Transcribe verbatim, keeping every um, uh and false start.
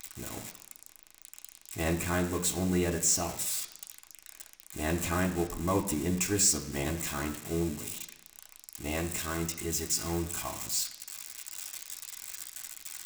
No. Mankind looks only at itself. Mankind will promote the interests of mankind only. Mankind is its own cause.